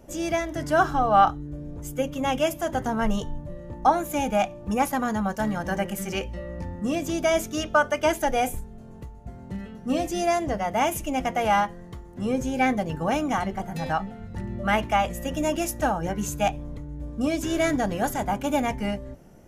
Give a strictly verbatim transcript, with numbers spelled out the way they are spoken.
ニュージーランド情報を素敵なゲストとともに音声で皆様のもとにお届けするニュージー大好きポッドキャストです。ニュージーランドが大好きな方やニュージーランドにご縁がある方など、毎回素敵なゲストをお呼びしてニュージーランドの良さだけでなく